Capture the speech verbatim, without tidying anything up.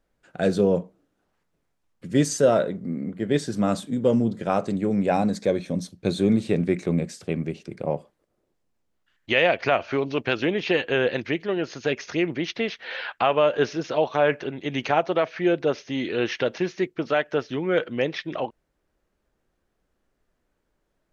Also gewisser, ein gewisses Maß Übermut, gerade in jungen Jahren, ist, glaube ich, für unsere persönliche Entwicklung extrem wichtig auch. Ja, ja, klar. Für unsere persönliche äh, Entwicklung ist es extrem wichtig, aber es ist auch halt ein Indikator dafür, dass die äh, Statistik besagt, dass junge Menschen auch